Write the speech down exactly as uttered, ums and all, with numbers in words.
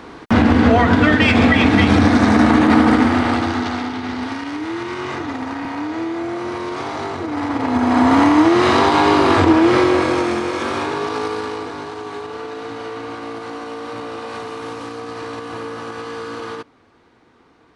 or thirty-three feet.